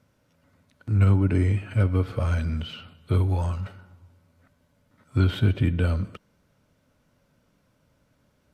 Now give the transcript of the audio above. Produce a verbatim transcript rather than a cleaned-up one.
Nobody ever finds the one. The city dumps